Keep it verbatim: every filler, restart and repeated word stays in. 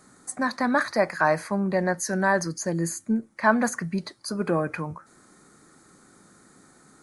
Erst nach der Machtergreifung der Nationalsozialisten kam das Gebiet zur Bedeutung.